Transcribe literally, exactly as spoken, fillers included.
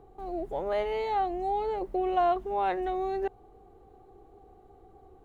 กูก็ไม่ได้อยากโง่แต่กูรักมันนะมึง